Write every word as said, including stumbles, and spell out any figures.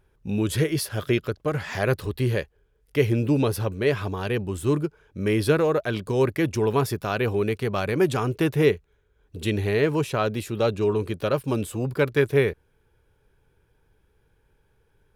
مجھے اس حقیقت پر حیرت ہوتی ہے کہ ہندو مذہب میں ہمارے بزرگ میزر اور الکور کے جڑواں ستارے ہونے کے بارے میں جانتے تھے جنہیں وہ شادی شدہ جوڑوں کی طرف منسوب کرتے تھے۔